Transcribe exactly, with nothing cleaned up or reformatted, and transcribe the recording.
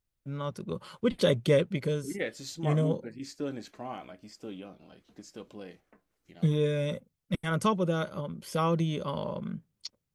not to go, which I get because Yeah, it's a you smart move know, because he's still in his prime. Like he's still young. Like he could still play. You know. yeah. And on top of that, um, Saudi, um,